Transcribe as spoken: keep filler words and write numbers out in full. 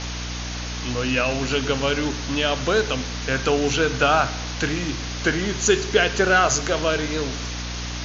Но я уже говорю не об этом. Это уже, да, три, тридцать пять раз говорил.